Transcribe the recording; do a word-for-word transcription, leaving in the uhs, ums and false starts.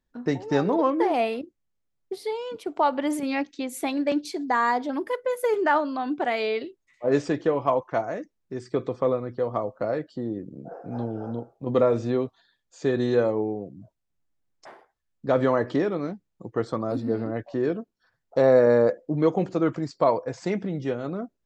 Tem que ter nome. Tem. Gente, o pobrezinho aqui, sem identidade. Eu nunca pensei em dar um nome pra ele. Esse aqui é o Hawkeye. Esse que eu tô falando aqui é o Hawkeye, que no, no, no Brasil seria o Gavião Arqueiro, né? O personagem uhum. Gavião Arqueiro. É, o meu computador principal é sempre Indiana.